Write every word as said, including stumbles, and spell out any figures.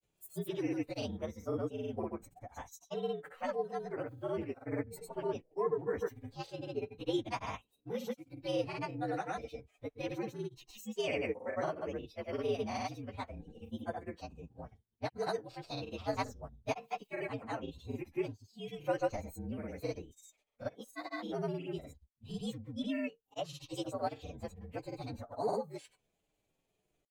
Specifically, the thing that is so important to us. An incredible number of voters supported or worse casted the back. Wish they had another option, but they were really scared or probably of the way imagine what happened if the other candidate won. Now, the other candidate has won. That factor of outrage has experienced huge protests in numerous cities. But it's not the only reason. These weird edge-case elections have presented all this